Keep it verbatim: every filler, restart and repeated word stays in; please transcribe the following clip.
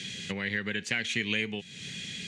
right here, but it's actually labeled